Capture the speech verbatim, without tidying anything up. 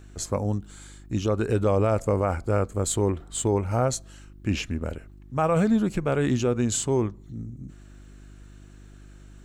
و اون ایجاد عدالت و وحدت و صلح صلح هست پیش میبره. مراحلی رو که برای ایجاد این صلح